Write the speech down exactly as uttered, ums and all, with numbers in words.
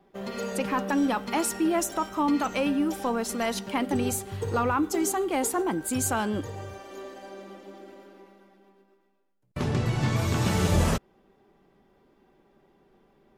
即刻登入 sbs.com.au forward slash Cantonese 瀏覽最新嘅新聞資訊。